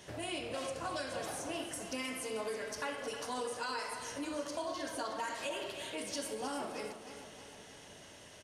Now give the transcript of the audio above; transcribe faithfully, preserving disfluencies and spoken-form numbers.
Hey, those colors are snakes dancing over your tightly closed eyes, and you will have told yourself that ache is just love.